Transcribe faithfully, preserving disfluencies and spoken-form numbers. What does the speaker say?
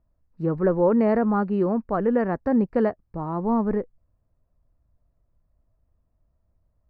எவ்வளவோ நேரமாகியும் பல்லுல ரத்தம் நிக்கல, பாவம் அவரு.